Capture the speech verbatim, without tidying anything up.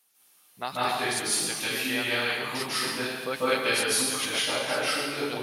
Nach dem Besuch der vierjährigen Grundschule folgte der Besuch der Stadtteilschule